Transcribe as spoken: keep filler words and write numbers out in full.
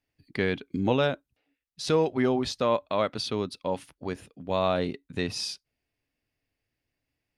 Good mullet. So we always start our episodes off with why this